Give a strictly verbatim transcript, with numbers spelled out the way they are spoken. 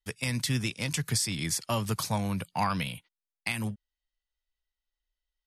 into the intricacies of the cloned army and